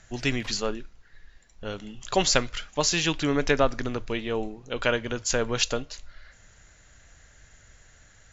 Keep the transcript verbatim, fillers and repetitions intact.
último episódio. Um, como sempre, vocês ultimamente têm dado grande apoio e eu, eu quero agradecer bastante.